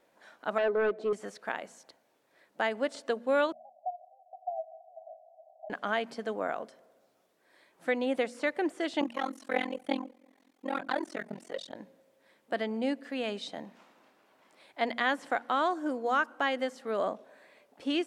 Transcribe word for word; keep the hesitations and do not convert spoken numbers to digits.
of our Lord Jesus Christ, by which the world an eye to the world. For neither circumcision counts for anything, nor uncircumcision, but a new creation. And as for all who walk by this rule, peace